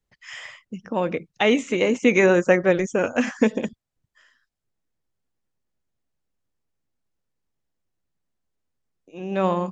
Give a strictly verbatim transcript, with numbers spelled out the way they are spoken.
Es como que ahí sí, ahí sí quedó desactualizada. No.